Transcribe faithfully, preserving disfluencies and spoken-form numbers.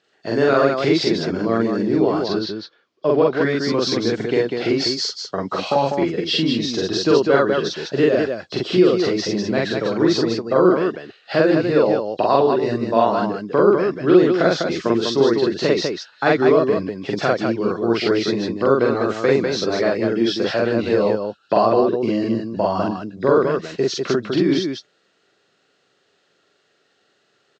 And then I like tasting them and learning the nuances of what creates the most significant tastes from coffee to cheese to distilled beverages. I did a tequila tasting in Mexico, and recently bourbon. Heaven Hill bottled in bond bourbon really impressed me from the story to the taste. I grew up in Kentucky where horse racing and bourbon are famous, and I got introduced to Heaven Hill bottled in bond bourbon. It's produced